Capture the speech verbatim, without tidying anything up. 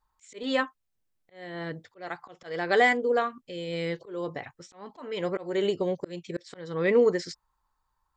Fesseria, ehm, con la raccolta della calendula, e quello vabbè costava un po' meno, però pure lì comunque venti persone sono venute, sos